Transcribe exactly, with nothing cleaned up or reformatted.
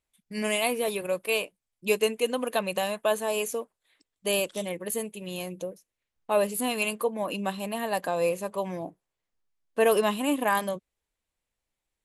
No, nena, ya, yo creo que yo te entiendo porque a mí también me pasa eso de tener presentimientos. A veces se me vienen como imágenes a la cabeza, como, pero imágenes random.